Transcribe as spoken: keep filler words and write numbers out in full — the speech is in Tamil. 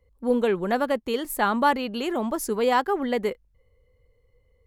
உங்கள் உணவகத்தில் சாம்பார் இட்லி ரொம்ப சுவையாக உள்ளது